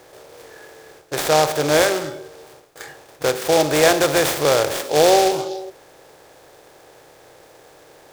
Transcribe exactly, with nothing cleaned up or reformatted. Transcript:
this afternoon that formed the end of this verse. All